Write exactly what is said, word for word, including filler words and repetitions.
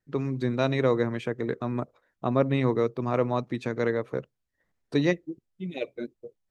तुम जिंदा नहीं रहोगे हमेशा के लिए, अम, अमर नहीं होगा, तुम्हारा मौत पीछा करेगा फिर। तो ये नहीं मारते हैं।